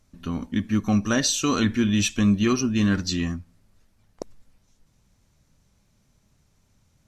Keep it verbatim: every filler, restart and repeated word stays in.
il più complesso e il più dispendioso di energie.